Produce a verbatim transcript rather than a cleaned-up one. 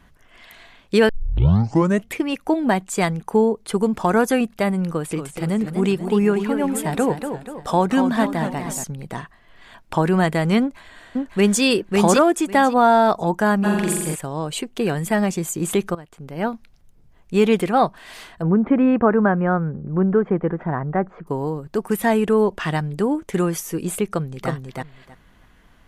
이번 이거는 틈이 꼭 맞지 않고 조금 벌어져 있다는 것을 뜻하는 우리 고유 형용사로 버름하다가 있습니다. 버름하다는 왠지, 왠지 벌어지다와 왠지, 어감이 비슷해서 쉽게 연상하실 수 있을 것 같은데요. 예를 들어 문틀이 버름하면 문도 제대로 잘 안 닫히고 또 그 사이로 바람도 들어올 수 있을 겁니다. 겁니다.